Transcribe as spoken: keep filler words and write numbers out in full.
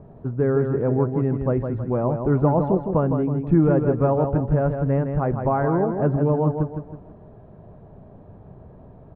There's uh, working in place as well. There's also funding to uh, develop and test an antiviral as well as to